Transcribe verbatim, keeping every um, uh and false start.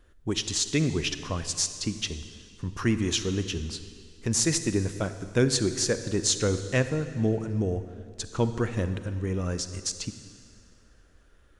which distinguished Christ's teaching from previous religions, consisted in the fact that those who accepted it strove ever more and more to comprehend and realize its teaching.